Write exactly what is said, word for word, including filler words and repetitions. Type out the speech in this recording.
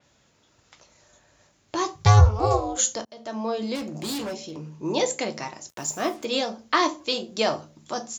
Потому что это мой любимый фильм. Несколько раз посмотрел, офигел. Вот